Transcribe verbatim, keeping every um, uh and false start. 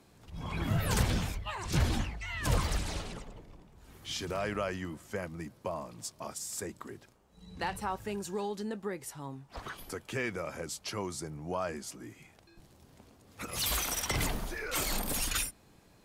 Shadai Ryu family bonds are sacred. That's how things rolled in the Briggs home. Takeda has chosen wisely.